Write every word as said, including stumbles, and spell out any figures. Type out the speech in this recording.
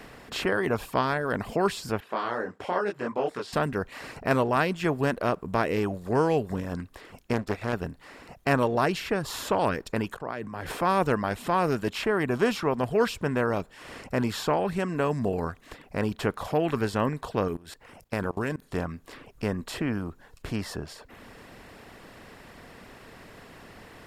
chariot of fire and horses of fire, and parted them both asunder. And Elijah went up by a whirlwind into heaven. And Elisha saw it, and he cried, My father, my father, the chariot of Israel, and the horsemen thereof. And he saw him no more, and he took hold of his own clothes, and rent them in two pieces.